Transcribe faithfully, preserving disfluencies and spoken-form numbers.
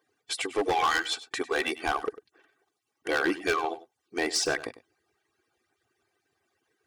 Mister Villars to Lady Howard. Berry Hill, May second.